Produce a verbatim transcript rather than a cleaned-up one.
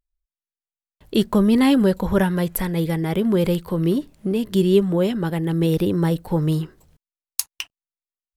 Ikũmi na ĩmwe kũhũra maita na igana rĩmwe rĩa ikũmi nĩ ngiri ĩmwe magana merĩ ma ikũmi.